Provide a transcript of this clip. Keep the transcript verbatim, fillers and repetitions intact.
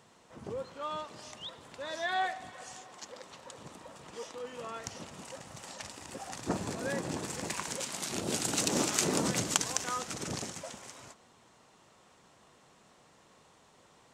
Good. Steady. Look who you like. Ready? Walk out.